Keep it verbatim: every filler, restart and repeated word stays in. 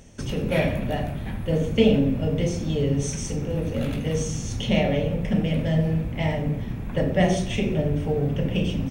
To them that the theme of this year's symposium is caring, commitment, and the best treatment for the patients.